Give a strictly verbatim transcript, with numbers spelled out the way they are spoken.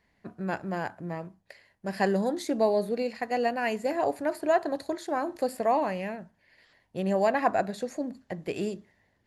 ما ما ما ما خلّيهمش يبوظوا لي الحاجة اللي أنا عايزاها، وفي نفس الوقت ما ادخلش معاهم في صراع يعني. يعني هو أنا هابقى باشوفهم قد إيه؟